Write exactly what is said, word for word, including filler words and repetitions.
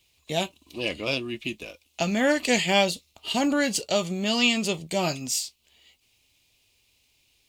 Yeah? Yeah, go ahead and repeat that. America has hundreds of millions of guns.